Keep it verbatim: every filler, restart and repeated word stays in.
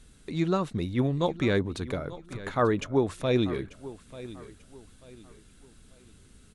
You love me, you will not be able to go, for courage will fail you.